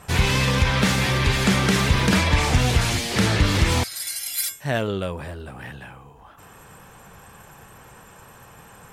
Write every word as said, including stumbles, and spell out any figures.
Hello, hello, hello.